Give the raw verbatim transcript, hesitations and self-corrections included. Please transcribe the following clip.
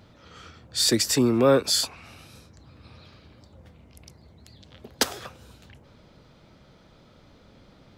sixteen months.